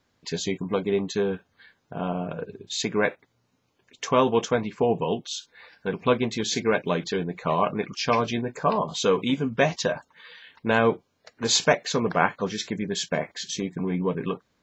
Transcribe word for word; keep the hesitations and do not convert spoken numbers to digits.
so you can plug it into uh, cigarette twelve or twenty-four volts, and it'll plug into your cigarette lighter in the car, and it'll charge in the car. So even better. Now the specs on the back, I'll just give you the specs so you can read what it looks